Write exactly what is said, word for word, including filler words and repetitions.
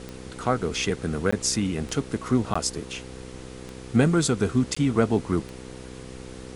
cargo ship in the Red Sea and took the crew hostage. Members of the Houthi rebel group